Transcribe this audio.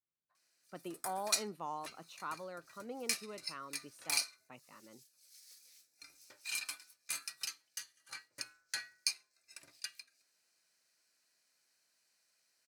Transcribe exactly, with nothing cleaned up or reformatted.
but they all involve a traveler coming into a town beset by famine.